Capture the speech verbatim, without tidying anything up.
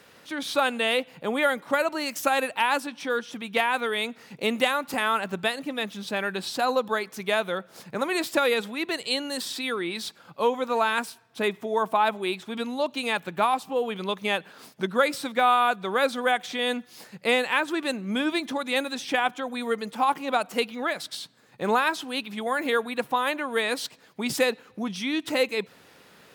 Easter Sunday, and we are incredibly excited as a church to be gathering in downtown at the Benton Convention Center to celebrate together. And let me just tell you, as we've been in this series over the last, say, four or five weeks, we've been looking at the gospel, we've been looking at the grace of God, the resurrection, and as we've been moving toward the end of this chapter, we were been talking about taking risks. And last week, if you weren't here, we defined a risk. We said, would you take a